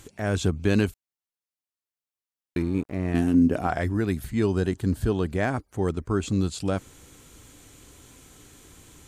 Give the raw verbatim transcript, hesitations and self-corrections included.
as a benefit, and I really feel that it can fill a gap for the person that's left